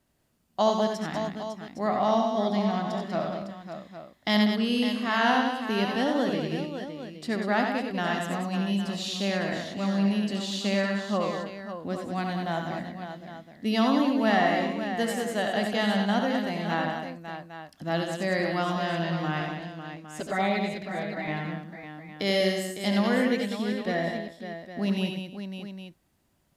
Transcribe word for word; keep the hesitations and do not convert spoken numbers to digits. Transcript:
all the time. We're all holding on to hope. And we have the ability to recognize when we need to share it, when we need to share hope with one another. The only way, this is, a, again, another thing that, that is very well known in my sobriety program, is in order to keep it, we need, we need